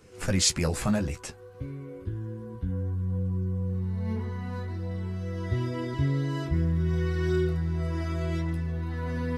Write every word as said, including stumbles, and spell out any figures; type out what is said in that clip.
vir die speel van 'n lied.